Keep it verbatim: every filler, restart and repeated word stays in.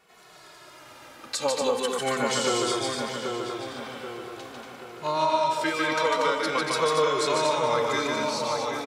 Top left corner. Oh, feeling coming back to my toes. Oh my goodness.